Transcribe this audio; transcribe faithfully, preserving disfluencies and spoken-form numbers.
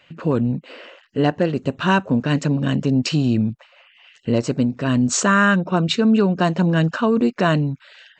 ผลและประสิทธิภาพของการทำงานเป็นทีมและจะเป็นการสร้างความเชื่อมโยงการทำงานเข้าด้วยกัน